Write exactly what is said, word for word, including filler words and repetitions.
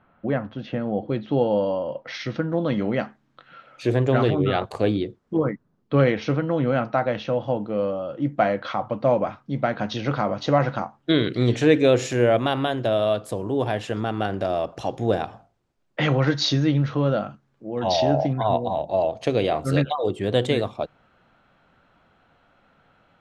无氧之前我会做十分钟的有氧，十分钟然后呢，的有氧可以。对对，十分钟有氧大概消耗个一百卡不到吧，一百卡几十卡吧，七八十卡。嗯，你这个是慢慢的走路还是慢慢的跑步呀？哎，我是骑自行车的，我是骑着自哦哦行车，哦哦，这个样子，就是那个那我觉得这个对好。